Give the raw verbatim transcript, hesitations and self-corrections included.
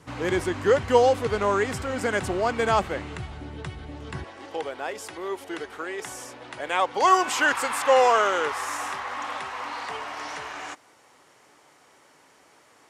It is a good goal for the Nor'easters, and it's one to nothing. Pulled a nice move through the crease, and now Bloom shoots and scores.